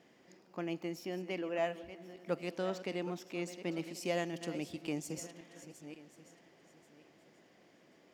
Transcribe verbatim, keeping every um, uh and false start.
con la intención de lograr lo que todos queremos, que es beneficiar a nuestros mexiquenses.